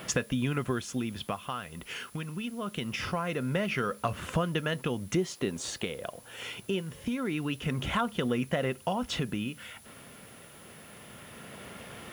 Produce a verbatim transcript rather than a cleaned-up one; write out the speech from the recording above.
that the universe leaves behind when we look and try to measure a fundamental distance scale. In theory, we can calculate that it ought to be